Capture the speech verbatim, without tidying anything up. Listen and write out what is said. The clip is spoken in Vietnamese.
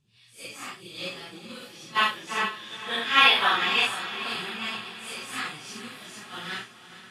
sẽ giảm tỷ lệ là bốn mươi phẩy ba phần trăm. Đợt hai là vào ngày hai mươi sáu tháng bảy năm nay sẽ giảm là chín mươi phần trăm còn lại.